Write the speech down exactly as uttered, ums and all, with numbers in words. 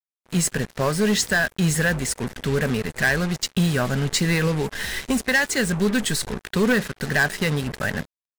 Ispred pozorišta izradi skulptura Mire Krajlović i Jovanu Ćirilovu. Inspiracija za buduću skulpturu je fotografija njih dvoje na